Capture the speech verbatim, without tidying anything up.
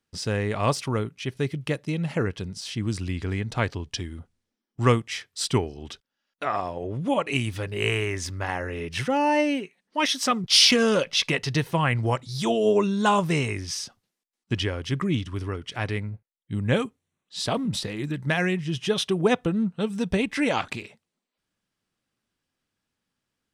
Say asked Roach if they could get the inheritance she was legally entitled to. Roach stalled. Oh, what even is marriage, right? Why should some church get to define what your love is? The judge agreed with Roach, adding, You know, some say that marriage is just a weapon of the patriarchy.